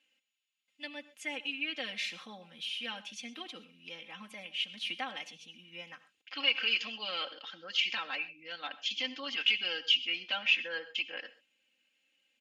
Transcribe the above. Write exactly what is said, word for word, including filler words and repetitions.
那么在预约的时候，我们需要提前多久预约？然后在什么渠道来进行预约呢？各位可以通过很多渠道来预约了，提前多久这个取决于当时的这个